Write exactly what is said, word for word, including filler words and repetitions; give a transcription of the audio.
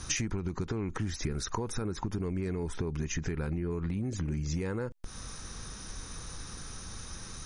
și producătorul Christian Scott s-a născut în o mie nouă sute optzeci și trei la New Orleans, Louisiana,